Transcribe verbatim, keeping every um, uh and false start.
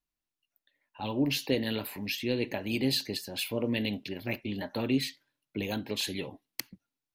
Alguns tenen la funció de cadires que es transformen en reclinatoris plegant el selló.